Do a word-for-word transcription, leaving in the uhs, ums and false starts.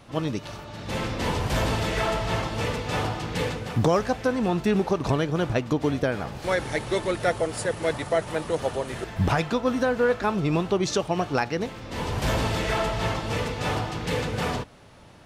মনে নেকি গড়কাপ্তানি মন্ত্ৰীৰ মুখত ঘনে ঘনে ভাগ্য কলিতাৰ নাম মই ভাগ্য কলিতা কনসেপ্ট মই ডিপাৰ্টমেন্টটো হ'ব নিদো ভাগ্য কলিতাৰ দৰে কাম হিমন্ত বিশ্ব শৰ্মাক লাগেনে